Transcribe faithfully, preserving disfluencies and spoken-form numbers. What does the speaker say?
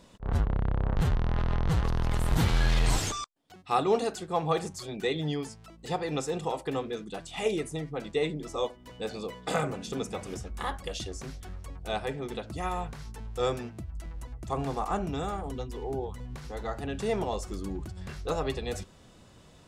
Hallo und herzlich willkommen heute zu den Daily News. Ich habe eben das Intro aufgenommen und mir so gedacht, hey, jetzt nehme ich mal die Daily News auf. Da ist mir so, meine Stimme ist gerade so ein bisschen abgeschissen. Äh, habe ich mir so gedacht, ja, ähm, fangen wir mal an, ne? Und dann so, oh, ich habe gar keine Themen rausgesucht. Das habe ich dann jetzt